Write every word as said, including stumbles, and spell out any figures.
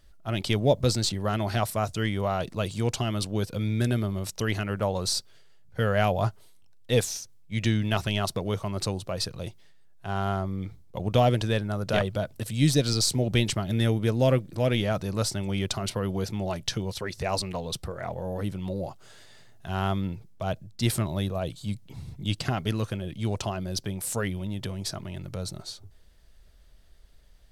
I don't care what business you run or how far through you are, like your time is worth a minimum of three hundred dollars per hour if you do nothing else but work on the tools, basically. Um, but we'll dive into that another day. Yep. But if you use that as a small benchmark, and there will be a lot of a lot of you out there listening where your time's probably worth more like two or three thousand dollars per hour, or even more. Um, but definitely, like you, you can't be looking at your time as being free when you're doing something in the business.